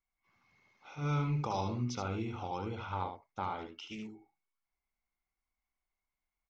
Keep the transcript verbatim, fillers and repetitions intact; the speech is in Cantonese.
香港仔海峽大橋